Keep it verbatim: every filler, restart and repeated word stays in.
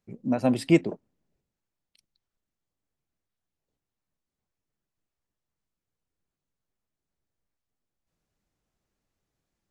Nggak sampai segitu.